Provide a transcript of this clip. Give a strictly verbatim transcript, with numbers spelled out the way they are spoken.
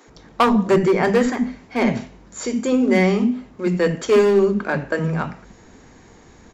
Oh, the, the other side have, sitting there with the tail uh, turning up.